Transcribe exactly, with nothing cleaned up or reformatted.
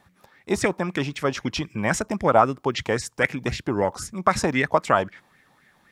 Esse é o tema que a gente vai discutir nessa temporada do podcast Tech Leadership Rocks, em parceria com a Tribe.